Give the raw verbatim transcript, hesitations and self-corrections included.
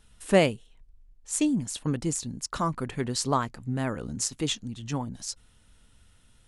Faye, seeing us from a distance, conquered her dislike of Marilyn sufficiently to join us.